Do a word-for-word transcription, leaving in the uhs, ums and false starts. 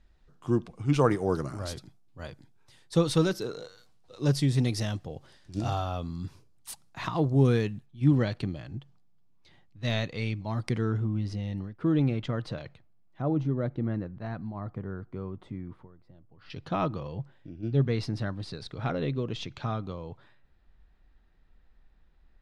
group who's already organized. Right, right. So so let's uh, let's use an example. Mm-hmm. Um, how would you recommend that a marketer who is in recruiting H R tech, how would you recommend that that marketer go to, for example, Chicago? Mm-hmm. They're based in San Francisco. How do they go to Chicago